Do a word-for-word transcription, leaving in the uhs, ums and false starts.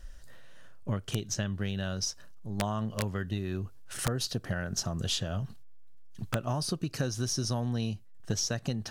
or Kate Zambrino's long overdue first appearance on the show, but also because this is only the second